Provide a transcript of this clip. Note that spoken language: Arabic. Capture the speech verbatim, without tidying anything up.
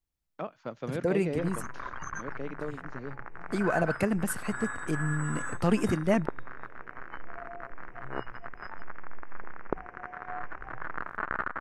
اه ف- في فمايوركا الدوري هيجي الانجليزي. هيهبط. مايوركا هيجي الدوري الانجليزي هيهبط. ايوه انا بتكلم بس في حته ان طريقه اللعب.